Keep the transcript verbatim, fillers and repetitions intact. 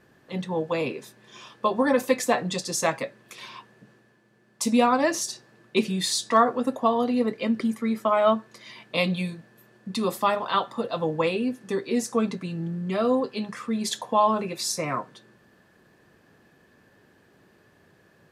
into a wave. But we're going to fix that in just a second. To be honest, if you start with the quality of an M P three file and you do a final output of a wave, there is going to be no increased quality of sound.